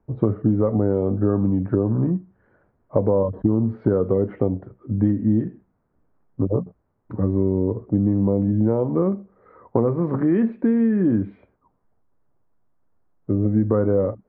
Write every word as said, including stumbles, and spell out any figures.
Zum Beispiel sagt man ja Germany, Germany, aber für uns ist ja Deutschland D E. Ne? Also wir nehmen mal die Niederlande. Und das ist richtig. Das ist wie bei der